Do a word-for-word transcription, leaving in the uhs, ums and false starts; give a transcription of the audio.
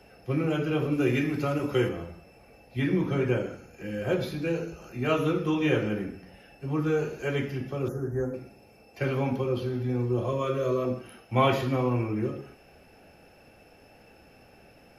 Bunun etrafında yirmi tane köy var. yirmi köyde e, hepsi de yazları dolu yerlerin. E, burada elektrik parası ödeyen, telefon parası ödeyen oluyor, havale alan, maaşını alan oluyor.